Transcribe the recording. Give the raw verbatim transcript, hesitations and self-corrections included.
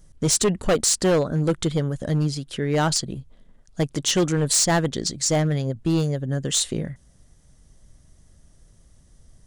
They stood quite still and looked at him with uneasy curiosity, like the children of savages examining a being of another sphere.